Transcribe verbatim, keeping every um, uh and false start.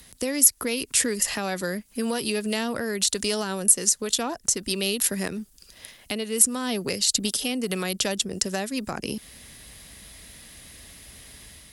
There is great truth, however, in what you have now urged of the allowances which ought to be made for him, and it is my wish to be candid in my judgment of everybody.